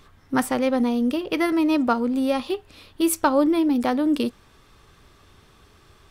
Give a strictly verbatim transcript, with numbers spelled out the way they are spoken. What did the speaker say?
मसाले बनाएंगे। इधर मैंने बाउल लिया है, इस बाउल में मैं डालूंगी